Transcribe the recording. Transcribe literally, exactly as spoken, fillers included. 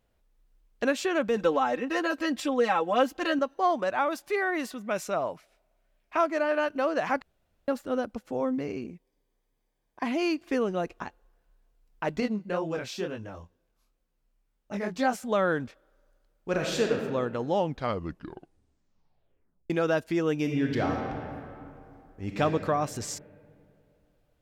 And I should have been delighted, and eventually I was, but in the moment, I was furious with myself. How could I not know that? How could anyone else know that before me? I hate feeling like I, I didn't know what I should have known. Like I just learned what I should have learned a long time ago. You know that feeling in your job? You come across this